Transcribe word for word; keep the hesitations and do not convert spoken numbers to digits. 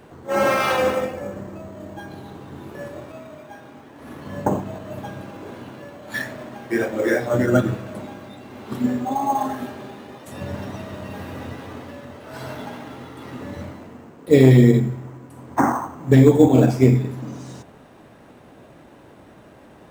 Tidak boleh hamil lagi. Eh, vengo como a las siete.